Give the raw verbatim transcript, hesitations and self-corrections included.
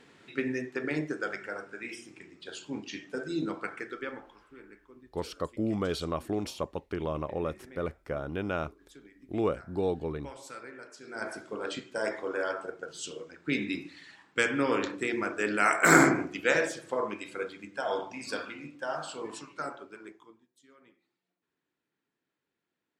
Koska kuumeisena flunssapotilaana olet pelkkää nenää, lue Gogolin. Per noi il tema della diverse forme di fragilità o disabilità sono soltanto delle condizioni